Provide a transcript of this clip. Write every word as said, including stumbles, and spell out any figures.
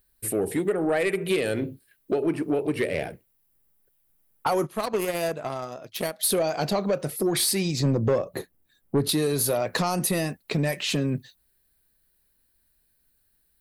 For if you were going to write it again, what would you what would you add? I would probably add uh, a chapter. So I, I talk about the four C's in the book, which is uh, content, connection,